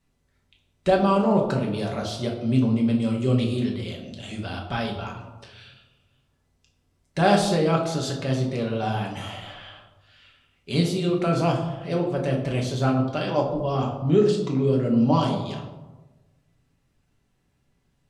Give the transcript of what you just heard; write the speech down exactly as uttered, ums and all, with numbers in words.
Tämä on Olkkari-vieras ja minun nimeni on Joni Hildeen. Hyvää päivää. Tässä jaksossa käsitellään ensi-iltansa elokuvateattereissa saanutta elokuvaa Myrskyluodon Maija.